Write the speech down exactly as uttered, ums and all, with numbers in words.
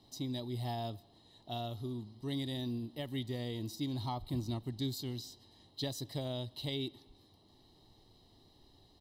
team that we have uh, who bring it in every day, and Stephen Hopkins and our producers, Jessica, Kate,